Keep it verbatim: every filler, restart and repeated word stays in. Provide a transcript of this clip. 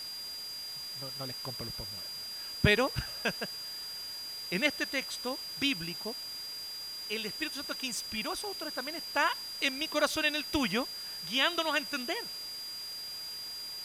no, no les compro los postmodernos. Pero en este texto bíblico, el Espíritu Santo que inspiró a esos autores también está en mi corazón, en el tuyo, guiándonos a entender.